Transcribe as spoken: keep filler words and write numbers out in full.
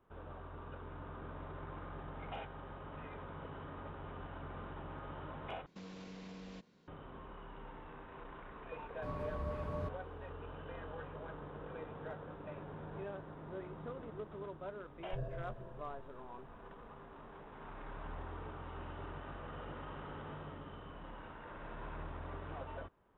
You know, the utilities look a little better if the traffic advisors are on.